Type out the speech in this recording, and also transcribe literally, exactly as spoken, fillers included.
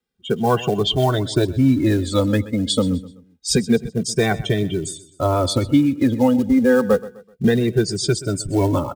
Chip Marshall this morning said he is uh, making some significant staff changes. Uh, so he is going to be there, but many of his assistants will not.